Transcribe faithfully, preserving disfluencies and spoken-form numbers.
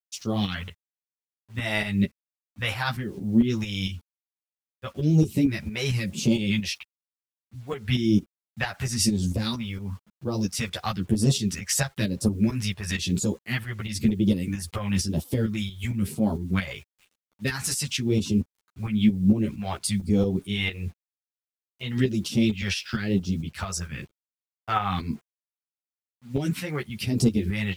stride, then they haven't really, the only thing that may have changed would be that position's value relative to other positions, except that it's a onesie position. So everybody's going to be getting this bonus in a fairly uniform way. That's a situation when you wouldn't want to go in and really change your strategy because of it. Um, one thing what you can take advantage